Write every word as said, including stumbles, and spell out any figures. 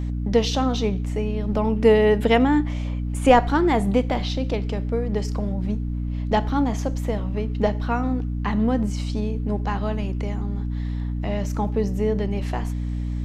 de changer le tir. Donc, de vraiment, c'est apprendre à se détacher quelque peu de ce qu'on vit, d'apprendre à s'observer, puis d'apprendre à modifier nos paroles internes, euh, ce qu'on peut se dire de néfaste.